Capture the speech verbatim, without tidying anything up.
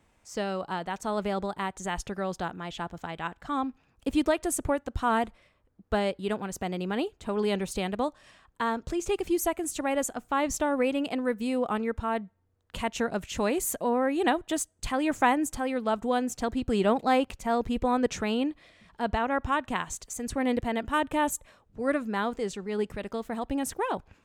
So uh, that's all available at disaster girls dot my shopify dot com. If you'd like to support the pod, but you don't want to spend any money, totally understandable. Um, please take a few seconds to write us a five-star rating and review on your pod catcher of choice, or, you know, just tell your friends, tell your loved ones, tell people you don't like, tell people on the train about our podcast. Since we're an independent podcast, word of mouth is really critical for helping us grow.